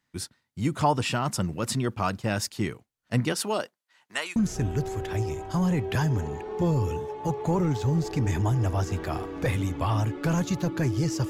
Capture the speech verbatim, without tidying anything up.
You call the shots on what's in your podcast queue. And guess what? Now you से लुत्फ उठाइए हमारे diamond, Perl और coral Jones की मेहमान नवाजी का। पहली बार कराची तक का ये सफर